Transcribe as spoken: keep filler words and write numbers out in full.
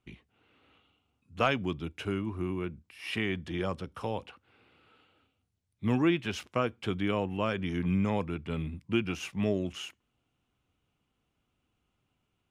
They were the two who had shared the other cot. Marita spoke to the old lady, who nodded and lit a small